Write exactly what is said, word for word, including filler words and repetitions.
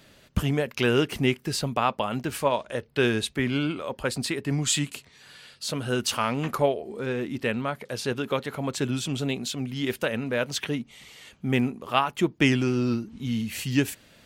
primært glade knægte, som bare brændte for at øh, spille og præsentere det musik, som havde trange kår øh, i Danmark. Altså, jeg ved godt, jeg kommer til at lyde som sådan en, som lige efter anden verdenskrig, men radiobilledet i